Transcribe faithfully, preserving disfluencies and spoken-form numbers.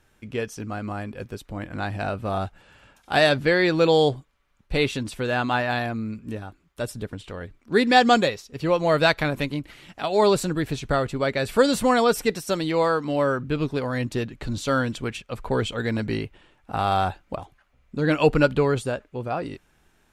gets in my mind at this point, and I have uh, I have very little patience for them. I, I am, yeah, that's a different story. Read Mad Mondays if you want more of that kind of thinking, or listen to Brief History Power Two White Guys. For this morning, let's get to some of your more biblically oriented concerns, which of course are going to be, uh, well, they're going to open up doors that will value.